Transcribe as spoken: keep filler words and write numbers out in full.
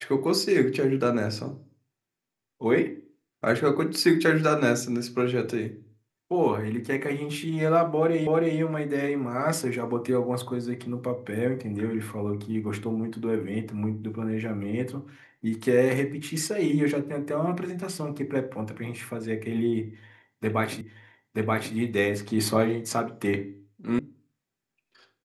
Acho que eu consigo te ajudar nessa, ó. Oi? Acho que eu consigo te ajudar nessa, nesse projeto aí. Pô, ele quer que a gente elabore aí, elabore aí uma ideia em massa. Eu já botei algumas coisas aqui no papel, entendeu? Ele falou que gostou muito do evento, muito do planejamento e quer repetir isso aí. Eu já tenho até uma apresentação aqui pré-pronta pra gente fazer aquele debate, debate de ideias que só a gente sabe ter.